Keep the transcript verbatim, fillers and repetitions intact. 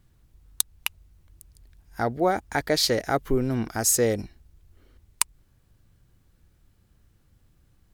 Aboa akahyɛ apron no mu asɛe no.